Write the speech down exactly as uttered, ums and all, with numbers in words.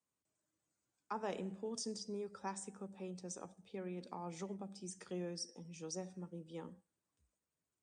Other important neoclassical painters of the period are Jean-Baptiste Greuze and Joseph-Marie Vien.